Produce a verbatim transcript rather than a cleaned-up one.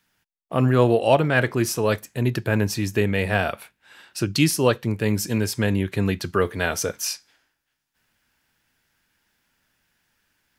Unreal will automatically select any dependencies they may have, so deselecting things in this menu can lead to broken assets.